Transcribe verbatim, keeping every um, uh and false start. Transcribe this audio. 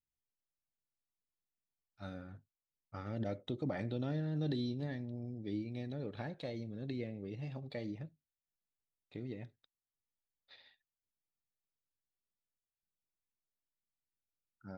Ờ, ờ, đợt tôi có bạn tôi nói nó đi nó ăn vị, nghe nói đồ Thái cay nhưng mà nó đi ăn vị thấy không cay gì hết, kiểu vậy á.